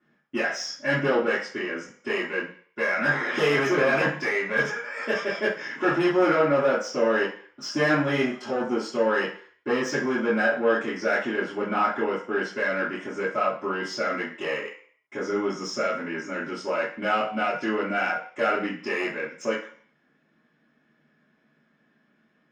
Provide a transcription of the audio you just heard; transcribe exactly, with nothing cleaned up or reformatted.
Yes, and Bill Bixby as David Banner. David Banner. David. For people who don't know that story, Stan Lee told this story. Basically, the network executives would not go with Bruce Banner because they thought Bruce sounded gay. Because it was the seventies, and they're just like, no, not doing that. Gotta be David. It's like,